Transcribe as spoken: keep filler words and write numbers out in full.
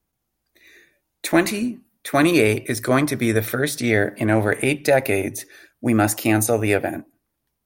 Twenty twenty-eight is going to be the first year in over eight decades we must cancel the event.